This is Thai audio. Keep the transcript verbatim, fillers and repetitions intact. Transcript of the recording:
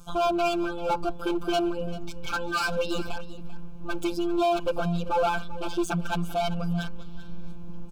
พ่อแม่มึงแล้วก็เพื่อนเพื่อนมึงทางงานวีมันจะยิ่งแย่ไปกว่านี้เพราะว่าและที่สำคัญแฟนมึง